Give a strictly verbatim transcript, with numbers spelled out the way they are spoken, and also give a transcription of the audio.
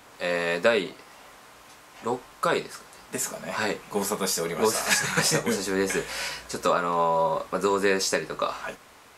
えー、だいろっかいですかねですかね。はい、ご無沙汰しておりました。ご無沙汰しておりました。お久しぶりです。ちょっとあのー、まあ、増税したりとか、はい、